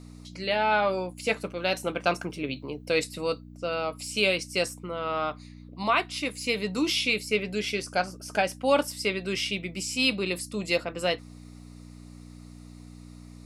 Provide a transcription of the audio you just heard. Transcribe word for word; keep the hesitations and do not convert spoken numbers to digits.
для всех, кто появляется на британском телевидении. То есть вот э, все, естественно, матчи, все ведущие, все ведущие Sky Sports, все ведущие би би си были в студиях обязательно.